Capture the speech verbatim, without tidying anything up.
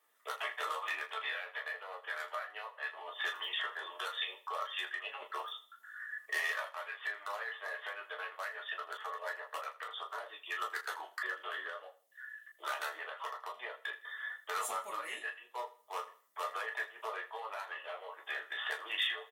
Respecto a la obligatoriedad de tener o tener baño en un servicio que dura cinco a siete minutos, eh, al parecer no es necesario tener baño, sino que son baños para el personal, y que es lo que está cumpliendo, digamos, la naviera correspondiente. Pero cuando hay, este tipo, cuando, cuando hay este tipo de colas, digamos, de, de servicio,